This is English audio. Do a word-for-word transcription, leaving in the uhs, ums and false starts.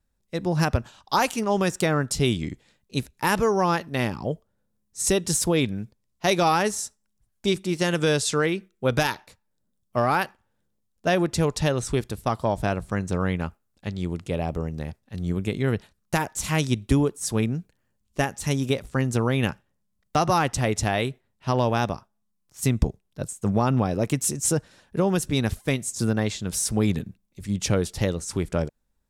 It will happen. I can almost guarantee you, if ABBA right now said to Sweden, hey guys, fiftieth anniversary, we're back. All right? They would tell Taylor Swift to fuck off out of Friends Arena and you would get ABBA in there and you would get Eurovision. That's how you do it, Sweden. That's how you get Friends Arena. Bye-bye, Tay-Tay. Hello, ABBA. Simple. That's the one way. Like it's it's a, it'd almost be an offense to the nation of Sweden if you chose Taylor Swift over.